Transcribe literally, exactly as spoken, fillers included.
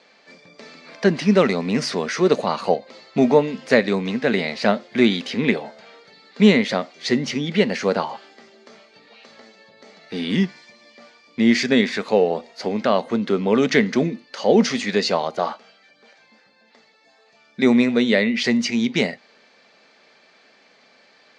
但听到柳明所说的话后，目光在柳明的脸上略一停留，面上神情一变地说道：咦，你是那时候从大混沌魔罗阵中逃出去的小子？柳明闻言神情一变，